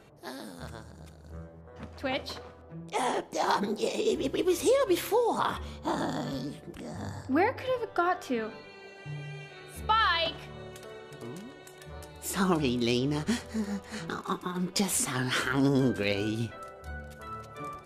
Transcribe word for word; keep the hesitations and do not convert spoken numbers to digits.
Twitch? Uh, um, it, it was here before. Uh, uh... Where could it have got to? Spike! Sorry, Lena. I'm just so hungry.